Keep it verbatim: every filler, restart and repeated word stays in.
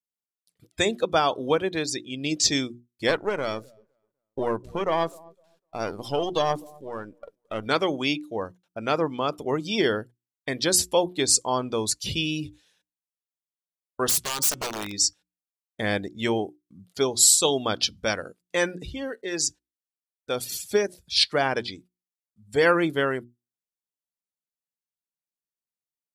think about what it is that you need to get rid of or put off, uh, hold off for another week or another month or year, and just focus on those key responsibilities, and you'll feel so much better. And here is the fifth strategy. Very, very